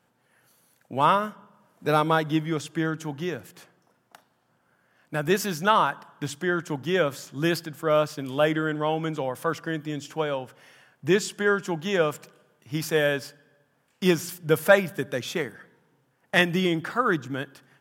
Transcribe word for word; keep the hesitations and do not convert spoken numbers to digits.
Why? That I might give you a spiritual gift. Now, this is not the spiritual gifts listed for us in later in Romans or First Corinthians twelve. This spiritual gift, he says, is the faith that they share and the encouragement